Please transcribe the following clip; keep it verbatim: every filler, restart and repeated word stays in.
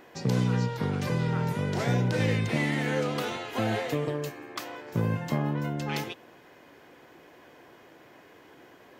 When they kneel and pray.